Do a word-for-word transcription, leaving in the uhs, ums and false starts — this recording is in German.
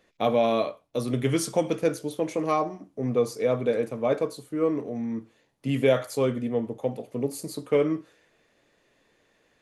Aber also eine gewisse Kompetenz muss man schon haben, um das Erbe der Eltern weiterzuführen, um die Werkzeuge, die man bekommt, auch benutzen zu können.